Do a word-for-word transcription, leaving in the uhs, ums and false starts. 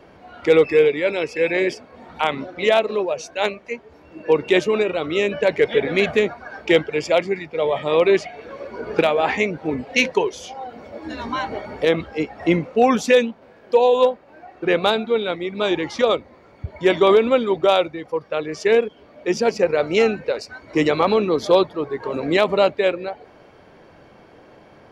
que lo que deberían hacer es ampliarlo bastante, porque es una herramienta que permite que empresarios y trabajadores trabajen junticos, em, impulsen todo remando en la misma dirección. Y el gobierno, en lugar de fortalecer esas herramientas que llamamos nosotros de economía fraterna,